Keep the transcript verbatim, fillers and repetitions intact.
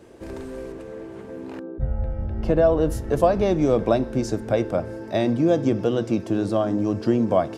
Cadel, if, if I gave you a blank piece of paper and you had the ability to design your dream bike,